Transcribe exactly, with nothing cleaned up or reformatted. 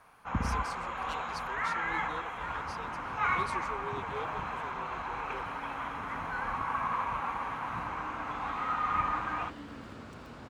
Sixers are kind of dysfunctionally good, if that makes sense. Pacers are really good, but they're really good.